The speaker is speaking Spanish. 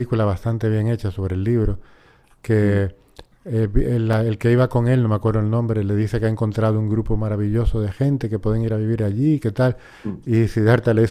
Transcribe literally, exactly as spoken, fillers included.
película bastante bien hecha sobre el libro, que eh, el, el que iba con él, no me acuerdo el nombre, le dice que ha encontrado un grupo maravilloso de gente que pueden ir a vivir allí, ¿qué tal? Y Siddhartha le dice